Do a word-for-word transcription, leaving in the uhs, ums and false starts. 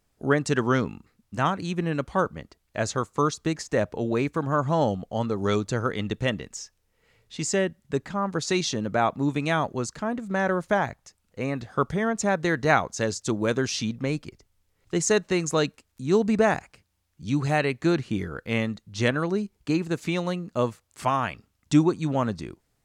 rented a room, not even an apartment, as her first big step away from her home on the road to her independence. She said the conversation about moving out was kind of matter of fact, and her parents had their doubts as to whether she'd make it. They said things like, "You'll be back. You had it good here," and generally gave the feeling of, fine, do what you want to do.